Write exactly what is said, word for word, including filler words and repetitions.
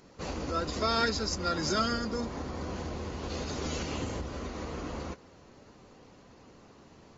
Mudar de faixa, sinalizando.